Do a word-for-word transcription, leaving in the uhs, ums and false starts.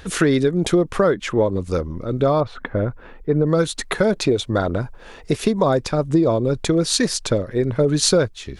freedom to approach one of them and ask her, in the most courteous manner, if he might have the honour to assist her in her researches.